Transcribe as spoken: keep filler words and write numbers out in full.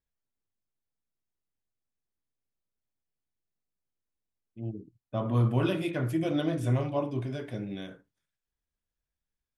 مم. طب بقول لك ايه، كان في برنامج زمان برضو كده، كان